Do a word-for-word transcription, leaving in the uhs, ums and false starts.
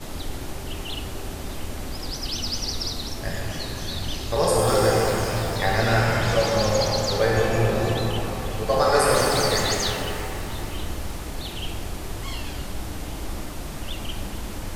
خلاص يعني انا ان شاء الله قريب، وطبعا لازم اشوفك يعني.